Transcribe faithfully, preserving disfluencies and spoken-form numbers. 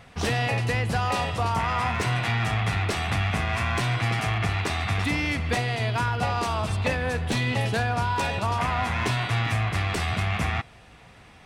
J'ai des enfants. Tu verras lorsque tu seras grand.